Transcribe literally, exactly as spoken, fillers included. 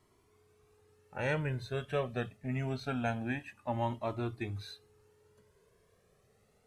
I am in search of that universal language, among other things.